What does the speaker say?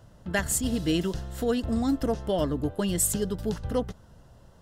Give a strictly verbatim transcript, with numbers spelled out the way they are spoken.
Darcy Ribeiro foi um antropólogo conhecido por propor